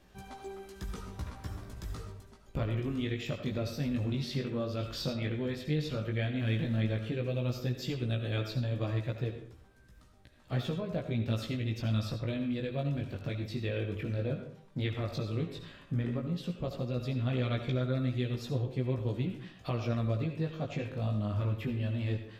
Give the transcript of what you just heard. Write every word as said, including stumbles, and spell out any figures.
Բարիրուն երեքշաբթի տասնինը հուլիս երկու հազար քսաներկու էս պի էս ռադիոյանի հայրեն այդակիրը բադալաստեցի վներեղացին է վահեկատև։ Այսօր այդակրի ընթացքի միլիցիանասապրեմ Երևանի մեր թղթագիտի դեղեցությունները և հարցազրույց Մելբուրնի Սուրբ Աստվածածին հայ առաքելական եկեղեցու հոգևոր հովիվ արժանապատիվ Տեր Խաչեր Քահանա Հարությունյանի հետ